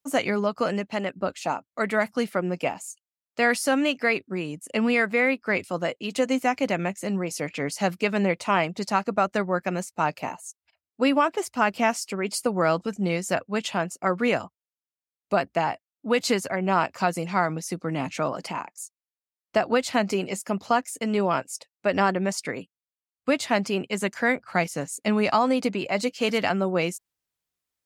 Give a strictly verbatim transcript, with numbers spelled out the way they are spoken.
at your local independent bookshop or directly from the guests. There are so many great reads, and we are very grateful that each of these academics and researchers have given their time to talk about their work on this podcast. We want this podcast to reach the world with news that witch hunts are real, but that witches are not causing harm with supernatural attacks. That witch hunting is complex and nuanced, but not a mystery. Witch hunting is a current crisis, and we all need to be educated on the ways